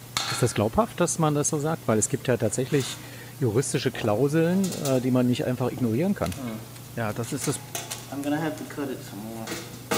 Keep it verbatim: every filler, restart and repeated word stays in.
Ist das glaubhaft, dass man das so sagt? Weil es gibt ja tatsächlich juristische Klauseln, die man nicht einfach ignorieren kann. Ja, das ist das. I'm gonna have to cut it some more.